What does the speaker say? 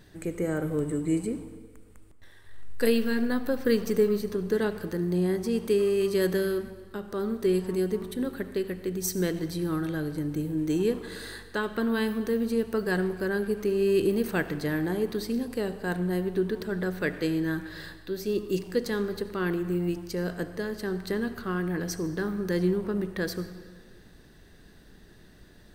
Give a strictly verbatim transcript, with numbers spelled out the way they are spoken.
ਕੇ ਤਿਆਰ ਹੋ ਜੂਗੀ ਜੀ। ਕਈ ਵਾਰ ਨਾ ਆਪਾਂ ਫਰਿੱਜ ਦੇ ਵਿੱਚ ਦੁੱਧ ਰੱਖ ਦਿੰਦੇ ਹਾਂ ਜੀ, ਅਤੇ ਜਦ ਆਪਾਂ ਉਹਨੂੰ ਦੇਖਦੇ ਹਾਂ ਉਹਦੇ ਵਿੱਚੋਂ ਨਾ ਖੱਟੇ ਖੱਟੇ ਦੀ ਸਮੈਲ ਜੀ ਆਉਣ ਲੱਗ ਜਾਂਦੀ ਹੁੰਦੀ ਹੈ, ਤਾਂ ਆਪਾਂ ਨੂੰ ਐਂ ਹੁੰਦਾ ਵੀ ਜੇ ਆਪਾਂ ਗਰਮ ਕਰਾਂਗੇ ਤਾਂ ਇਹਨੇ ਫਟ ਜਾਣਾ। ਇਹ ਤੁਸੀਂ ਨਾ ਕਿਆ ਕਰਨਾ ਵੀ ਦੁੱਧ ਤੁਹਾਡਾ ਫਟੇ ਨਾ, ਤੁਸੀਂ ਇੱਕ ਚਮਚ ਪਾਣੀ ਦੇ ਵਿੱਚ ਅੱਧਾ ਚਮਚਾ ਨਾ ਖਾਣ ਵਾਲਾ ਸੋਡਾ ਹੁੰਦਾ ਜਿਹਨੂੰ ਆਪਾਂ ਮਿੱਠਾ ਸੋਡਾ